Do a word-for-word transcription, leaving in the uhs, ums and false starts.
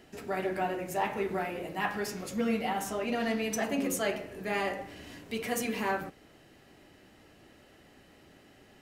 The writer got it exactly right, and that person was really an asshole. You know what I mean? So I think it's like that because you have